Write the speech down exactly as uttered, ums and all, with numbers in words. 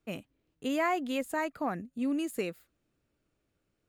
ᱮᱭᱟᱭ ᱜᱮᱥᱟᱭ ᱠᱷᱚᱱ ᱤᱭᱩᱮᱱᱟᱭᱥᱤᱤᱮᱯᱷ